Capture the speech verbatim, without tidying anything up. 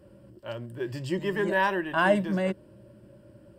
Um, did you give him yeah, that, or did I've he made?